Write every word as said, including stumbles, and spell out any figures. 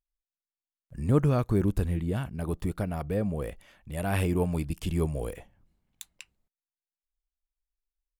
Nĩ ũndũ wa kwĩrutanĩria na gũtuĩka namba ĩmwe, nĩ araheirwo mũithikiri ũmwe.